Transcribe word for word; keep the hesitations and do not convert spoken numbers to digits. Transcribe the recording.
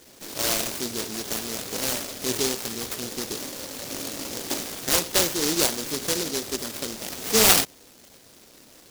呃是友谊方面，所以说有很多新缺点。然后但是我养的是真的就非常困难。另外